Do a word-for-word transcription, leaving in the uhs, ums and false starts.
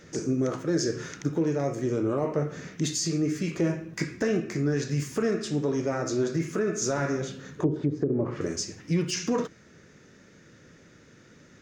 Uma referência de qualidade de vida na Europa, isto significa que tem que, nas diferentes modalidades, nas diferentes áreas, conseguir ser uma referência. E o desporto